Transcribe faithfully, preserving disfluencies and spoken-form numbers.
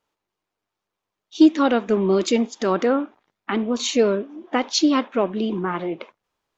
He thought of the merchant's daughter, and was sure that she had probably married.